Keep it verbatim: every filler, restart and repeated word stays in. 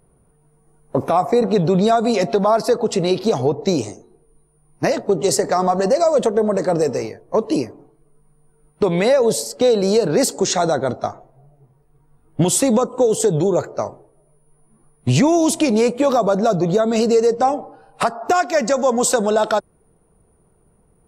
और काफिर की दुनियावी एतबार से कुछ नेकियां होती हैं, नहीं कुछ जैसे काम आपने देखा वो छोटे मोटे कर देते ही होती है, तो मैं उसके लिए रिस्क कुशादा करता, मुसीबत को उससे दूर रखता हूं, यूं उसकी नेकियों का बदला दुनिया में ही दे देता हूं, हत्ता कि जब वो मुझसे मुलाकात